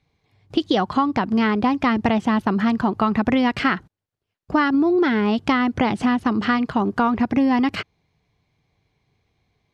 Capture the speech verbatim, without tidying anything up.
ที่เกี่ยวข้องกับงานด้านการประชาสัมพันธ์ของกองทัพเรือค่ะความมุ่งหมายการประชาสัมพันธ์ของกองทัพเรือนะคะ